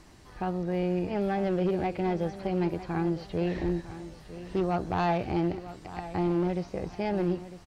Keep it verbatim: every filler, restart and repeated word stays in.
Probably in London, but he didn't recognize I was playing my guitar on the street, and he walked by, and I noticed it was him, and he